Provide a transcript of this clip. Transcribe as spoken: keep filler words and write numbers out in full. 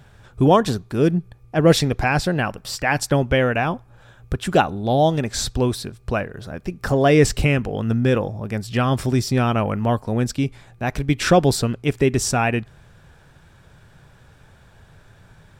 who aren't just good at rushing the passer. Now, the stats don't bear it out, but you got long and explosive players. I think Calais Campbell in the middle against John Feliciano and Mark Lewinsky, that could be troublesome if they decided